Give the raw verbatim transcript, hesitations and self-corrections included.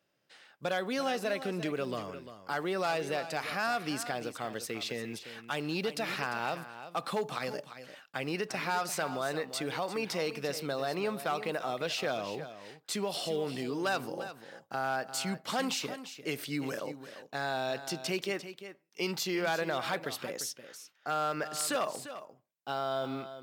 But I realized that I couldn't do it alone. I realized that to have these kinds of conversations, I needed to have a co-pilot. I needed to have someone to help me take this Millennium Falcon of a show to a whole new level, uh, to punch it, if you will, uh, to take it into, I don't know, hyperspace. Um, so, um...